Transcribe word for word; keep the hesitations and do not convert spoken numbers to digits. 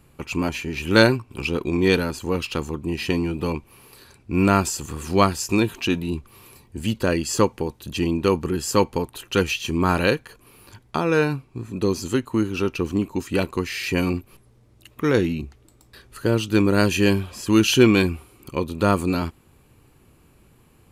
choć ma się źle, że umiera zwłaszcza w odniesieniu do nazw własnych, czyli witaj Sopot, dzień dobry Sopot, cześć Marek, ale do zwykłych rzeczowników jakoś się klei. W każdym razie słyszymy od dawna